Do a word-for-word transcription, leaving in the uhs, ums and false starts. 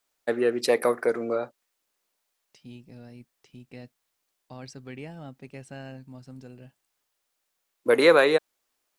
अभी अभी चेकआउट करूंगा। ठीक है भाई, ठीक है। और सब बढ़िया? वहाँ पे कैसा मौसम चल रहा है? बढ़िया भाई।